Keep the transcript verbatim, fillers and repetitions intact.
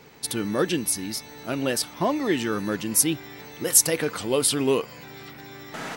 to emergencies, unless hunger is your emergency, let's take a closer look.